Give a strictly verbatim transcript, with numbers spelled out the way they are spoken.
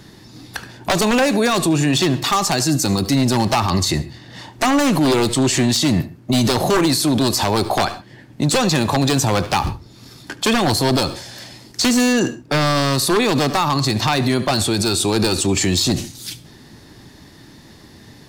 而整个类股要有族群性，它才是整个定义中的大行情。当类股有了族群性，你的获利速度才会快，你赚钱的空间才会大。就像我说的，其实呃，所有的大行情它一定会伴随着所谓的族群性。